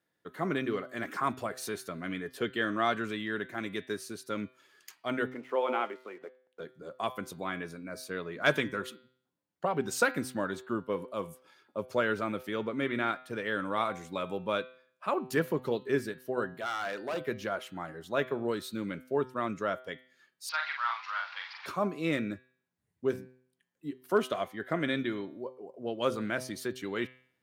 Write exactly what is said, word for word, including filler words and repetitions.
they're coming into it in a complex system. I mean, it took Aaron Rodgers a year to kind of get this system under control. And obviously the, the, the offensive line isn't necessarily, I think there's probably the second smartest group of, of, of players on the field, but maybe not to the Aaron Rodgers level. But how difficult is it for a guy like a Josh Myers, like a Royce Newman, fourth round draft pick, second round draft pick, to come in with, first off, you're coming into what was a messy situation